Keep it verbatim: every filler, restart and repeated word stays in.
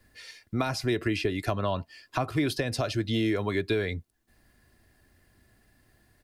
Massively appreciate you coming on. How can people stay in touch with you and what you're doing?